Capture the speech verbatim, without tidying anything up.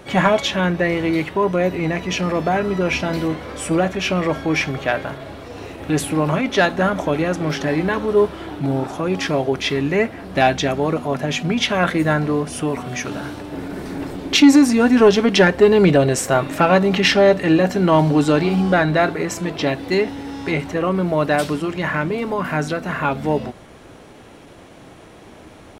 که هر چند دقیقه یک بار باید عینکشان را برمی داشتند و صورتشان را خشک می‌کردند. رستوران‌های جده هم خالی از مشتری نبود و مرغ‌های چاق و چله در جوار آتش می‌چرخیدند و سرخ می‌شدند. چیز زیادی راجع به جده نمی‌دانستم، فقط اینکه شاید علت نامگذاری این بندر به اسم جده به احترام مادر بزرگ همه ما حضرت حوا بود.